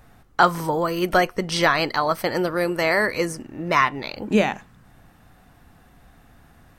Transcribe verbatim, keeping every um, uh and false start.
avoid, like, the giant elephant in the room there is maddening. Yeah.